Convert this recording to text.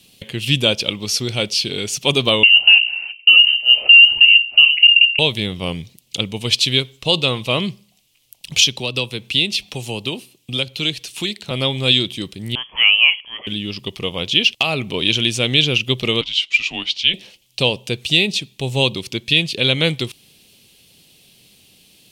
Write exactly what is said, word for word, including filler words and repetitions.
Jak widać albo słychać, spodobało. Powiem wam, albo właściwie podam wam przykładowe pięć powodów, dla których twój kanał na YouTube nie, jeżeli już go prowadzisz, albo jeżeli zamierzasz go prowadzić w przyszłości, to te pięć powodów, te pięć elementów,